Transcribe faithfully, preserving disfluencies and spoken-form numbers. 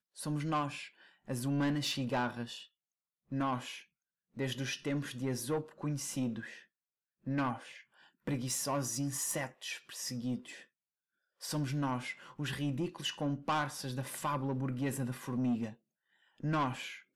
Somos nós, as humanas cigarras. Nós, desde os tempos de Esopo conhecidos. Nós, preguiçosos insetos perseguidos. Somos nós, os ridículos comparsas da fábula burguesa da formiga. Nós,